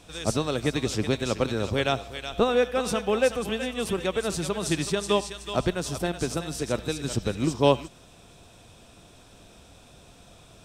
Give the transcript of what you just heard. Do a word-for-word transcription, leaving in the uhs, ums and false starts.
A toda la gente que se encuentra en la parte de afuera. Todavía alcanzan boletos, mis niños, porque apenas estamos iniciando. Apenas está empezando este cartel de super lujo.